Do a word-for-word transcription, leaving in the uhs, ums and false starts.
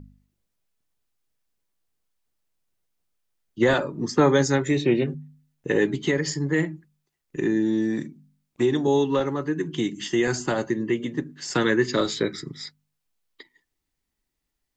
Ya Mustafa, ben sana bir şey söyleyeceğim. Ee, bir keresinde e, benim oğullarıma dedim ki işte yaz tatilinde gidip sanayide çalışacaksınız.